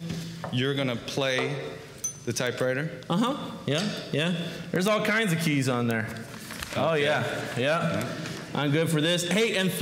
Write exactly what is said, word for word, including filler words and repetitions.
You're gonna play the typewriter? Uh-huh, yeah, yeah. There's all kinds of keys on there. Okay. Oh, yeah, yeah, yeah. I'm good for this. Hey, and